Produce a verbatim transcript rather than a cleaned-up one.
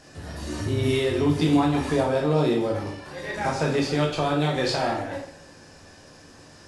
Y el último año fui a verlo y bueno, hace dieciocho años que ya